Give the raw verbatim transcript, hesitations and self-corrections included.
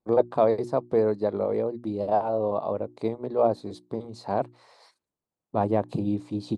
por la cabeza, pero ya lo había olvidado. Ahora que me lo haces pensar, vaya, qué difícil.